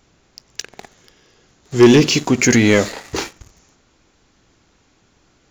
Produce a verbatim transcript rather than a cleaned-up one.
великий кутюрье